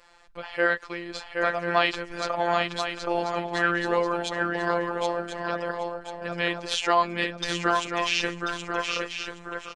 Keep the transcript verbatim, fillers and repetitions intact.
But Heracles, by the might of his might, pulled the weary rowers, weary rowers together, and made the strong, made the strong shippers, shippers.